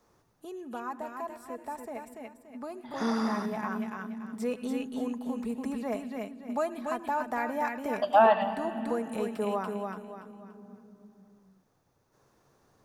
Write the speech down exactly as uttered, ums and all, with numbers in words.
ᱤᱧ ᱵᱟᱫ ᱟᱠᱟᱱ ᱥᱮᱛᱟ ᱥᱮᱫ ᱵᱟᱹᱧ ᱠᱚᱭᱚᱜ ᱫᱟᱲᱮᱭᱟᱜᱼᱟ ᱡᱮ ᱤᱧ ᱩᱱᱠᱩ ᱵᱷᱤᱛᱤᱨ ᱨᱮ ᱵᱟᱹᱧ ᱦᱟᱛᱟᱣ ᱫᱟᱲᱮᱭᱟᱜ ᱛᱮ ᱫᱩᱠ ᱵᱟᱹᱧ ᱟᱹᱭᱠᱟᱹᱣᱟ᱾